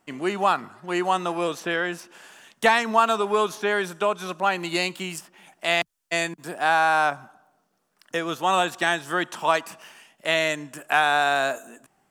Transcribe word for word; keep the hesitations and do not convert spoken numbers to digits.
We won. We won the World Series. Game one of the World Series, the Dodgers are playing the Yankees, and, and uh, it was one of those games, very tight, and uh,